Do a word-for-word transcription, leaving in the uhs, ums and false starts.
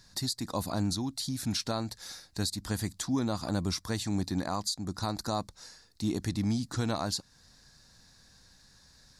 Statistik auf einen so tiefen Stand, dass die Präfektur nach einer Besprechung mit den Ärzten bekannt gab, die Epidemie könne als